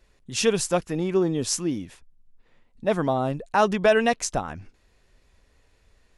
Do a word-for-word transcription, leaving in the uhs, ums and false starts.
You should have stuck the needle in your sleeve. Never mind, I'll do better next time.